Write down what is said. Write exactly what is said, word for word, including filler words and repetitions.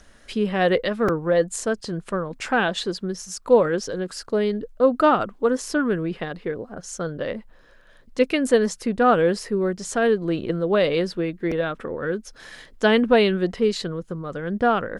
if he had ever read such infernal trash as Missus Gore's, and exclaimed, "Oh God, what a sermon we had here last Sunday." Dickens and his two daughters, who were decidedly in the way, as we agreed afterwards, dined by invitation with the mother and daughter.